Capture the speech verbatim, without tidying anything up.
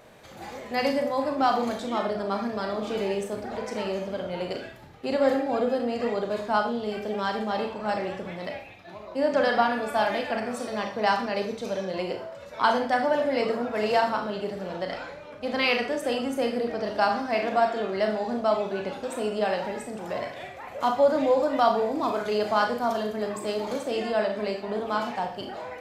நடிகர் மோகன் பாபு மற்றும் அவரது மகன் மனோஜ் இடையே சொத்து பிரச்சனை இருந்து வரும் நிலையில் இருவரும் ஒருவர் மீது ஒருவர் காவல் நிலையத்தில் மாறி மாறி புகார் அளித்து வந்தனர். இது தொடர்பான விசாரணை கடந்த சில நாட்களாக நடைபெற்று வரும் நிலையில் அதன் தகவல்கள் எதுவும் வெளியாகாமல் இருந்து வந்தன. இதனையடுத்து செய்தி சேகரிப்பதற்காக ஹைதராபாத்தில் உள்ள மோகன் பாபு வீட்டிற்கு செய்தியாளர்கள் சென்றுள்ளனர். அப்போது மோகன் பாபுவும் அவருடைய பாதுகாவலர்களும் சேர்ந்து செய்தியாளர்களை கொடூரமாக தாக்கி